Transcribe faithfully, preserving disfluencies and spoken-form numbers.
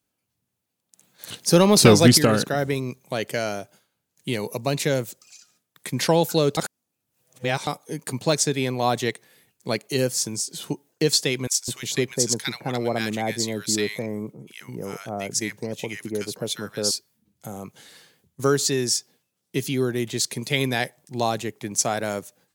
So it almost so sounds like you're start, describing like a, you know, a bunch of control flow, t- complexity and logic, like ifs and sw- if statements, switch statements, statements is kind of what, what I'm imagining as you were saying, you know, uh, the example that you gave of customer service, um, versus if you were to just contain that logic inside of